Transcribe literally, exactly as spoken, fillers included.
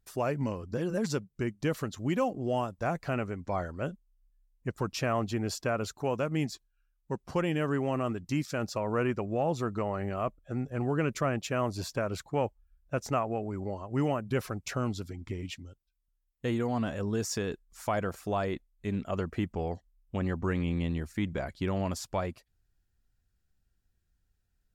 flight mode. There, there's a big difference. We don't want that kind of environment if we're challenging the status quo. That means we're putting everyone on the defense already. The walls are going up, and, and we're going to try and challenge the status quo. That's not what we want. We want different terms of engagement. Yeah, you don't want to elicit fight or flight in other people when you're bringing in your feedback. You don't want to spike